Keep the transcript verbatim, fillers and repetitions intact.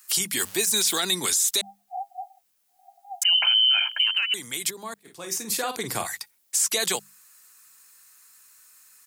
Keep your business running with Stay. Major marketplace and shopping cart. Schedule.